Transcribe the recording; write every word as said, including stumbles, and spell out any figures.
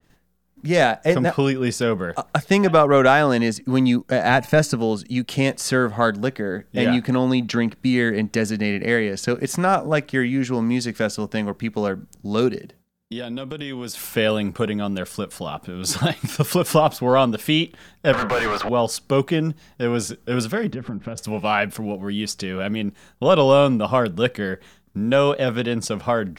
Yeah. And completely that, sober. A thing about Rhode Island is when you, at festivals, you can't serve hard liquor and yeah. you can only drink beer in designated areas. So it's not like your usual music festival thing where people are loaded. Yeah, nobody was failing putting on their flip-flop. It was like the flip-flops were on the feet. Everybody was well-spoken. It was it was a very different festival vibe for what we're used to. I mean, let alone the hard liquor. No evidence of hard